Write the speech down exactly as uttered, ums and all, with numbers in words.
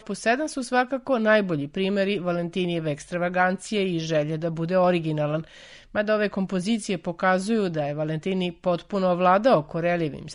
Po sedam su svakako najbolji primjeri Valentinijeve ekstravagancije i želje da bude originalan, mada ove kompozicije pokazuju da je Valentini potpuno ovladao Koreljevim